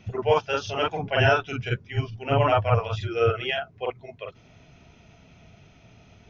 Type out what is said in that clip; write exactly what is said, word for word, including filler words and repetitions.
propostes són acompanyades d'objectius que una bona part de la ciutadania pot compartir.